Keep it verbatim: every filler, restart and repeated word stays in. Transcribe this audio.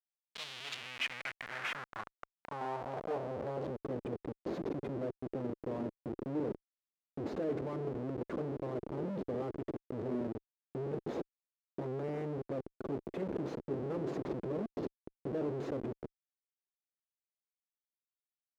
In stage one, we deliver twenty-five homes, the largest in the universe. On land, that's called Tempest, with another sixty dwellers, and that will be subject